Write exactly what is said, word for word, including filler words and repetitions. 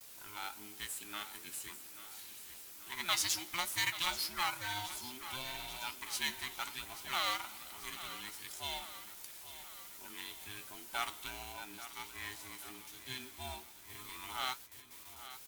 a la undécima edición. Además es un placer clausurarnos junto al presente Partido Popular, el Coronel Feijóo, con el que comparto amistades desde mucho tiempo.